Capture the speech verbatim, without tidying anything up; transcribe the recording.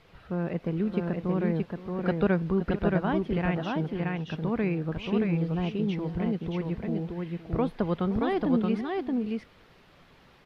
Это люди, которые, люди, которые, у которых был преподаватель, преподаватель раньше, который вообще который не знает ничего про методику, методику. Просто вот он знает, вот он знает английский.